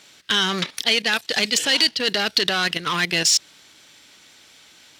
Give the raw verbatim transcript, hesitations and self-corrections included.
Um, I adopt. I decided to adopt a dog in August.